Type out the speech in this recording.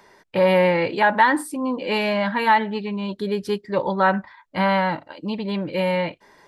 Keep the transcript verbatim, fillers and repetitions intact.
Ee, Ya ben senin e, hayallerini, gelecekle olan e, ne bileyim, e,